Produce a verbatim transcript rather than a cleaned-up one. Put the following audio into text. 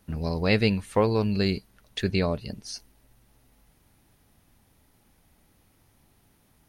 while waving forlornly to the audience.